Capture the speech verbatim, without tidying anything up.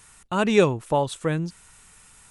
Adieu, false friends.